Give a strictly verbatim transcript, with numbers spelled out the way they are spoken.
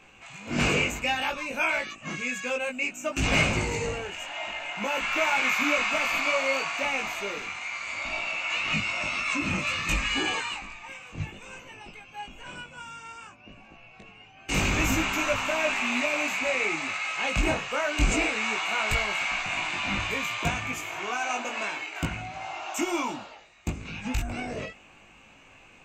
He's gotta be hurt. He's gonna need some painkillers. My God, is he a wrestler or a dancer? Listen to the fans yell his name. I can barely hear you, Carlos. His back is flat on the mat. Two.